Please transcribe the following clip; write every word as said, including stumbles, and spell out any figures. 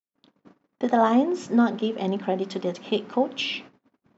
did the Lions not give any credit to their head coach